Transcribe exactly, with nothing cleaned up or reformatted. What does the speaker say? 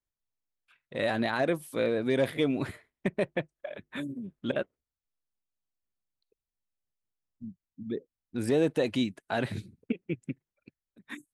يعني عارف آه، بيرخموا. لا. ب... زيادة تأكيد عارف.